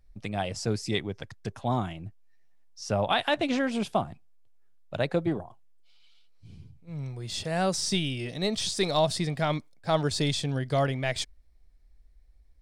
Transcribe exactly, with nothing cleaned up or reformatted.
something I associate with the decline. So I, I think Scherzer's fine, but I could be wrong. Mm, we shall see. An interesting offseason com- conversation regarding Max